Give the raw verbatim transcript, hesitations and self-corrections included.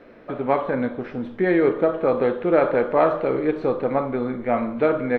Apsaimniekošanas pieejot kapitāla daļu turētāju pārstāvi ieceltam atbildīgām darbinieku